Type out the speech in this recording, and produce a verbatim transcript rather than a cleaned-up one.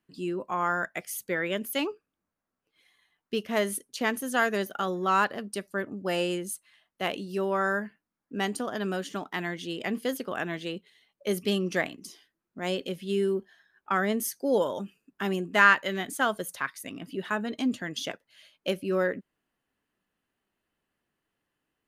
you are experiencing, because chances are there's a lot of different ways that your mental and emotional energy and physical energy is being drained, right? If you are in school, I mean, that in itself is taxing. If you have an internship, if you're